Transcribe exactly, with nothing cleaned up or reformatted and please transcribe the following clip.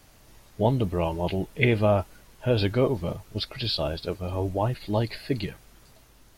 Wonderbra model Eva Herzigova was criticized over her wife-like figure.